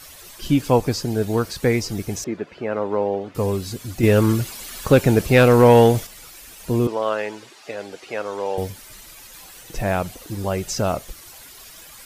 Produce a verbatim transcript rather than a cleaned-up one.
key focus in the workspace, and you can see the piano roll goes dim. Click in the piano roll, blue line, and the piano roll tab lights up.